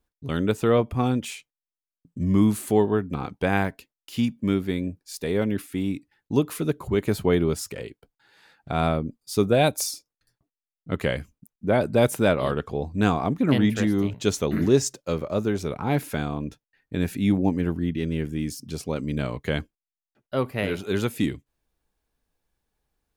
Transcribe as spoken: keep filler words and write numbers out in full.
learn to throw a punch, move forward, not back, keep moving, stay on your feet, look for the quickest way to escape. Um, so that's okay. That that's that article. Now I'm going to read you just a list of others that I found. And if you want me to read any of these, just let me know. Okay. Okay. There's, there's a few.